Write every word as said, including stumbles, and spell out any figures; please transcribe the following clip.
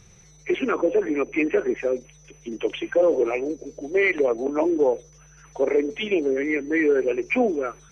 es una cosa que uno piensa que se ha intoxicado con algún cucumelo, algún hongo correntino que venía en medio de la lechuga.